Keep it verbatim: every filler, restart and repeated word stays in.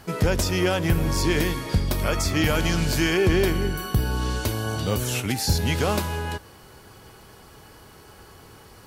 Татьянин день, Татьянин день, но шли снега.